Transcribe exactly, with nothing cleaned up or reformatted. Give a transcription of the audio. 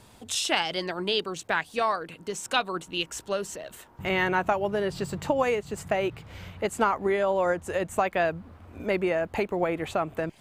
shed in their neighbor's backyard discovered the explosive. And I thought, well, then it's just a toy, it's just fake, it's not real, or it's, it's like a maybe a paperweight or something.